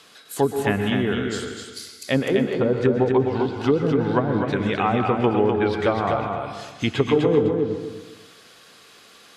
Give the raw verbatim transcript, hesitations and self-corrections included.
For ten years. And Asa did what was good and right in the eyes of the Lord his God. He took away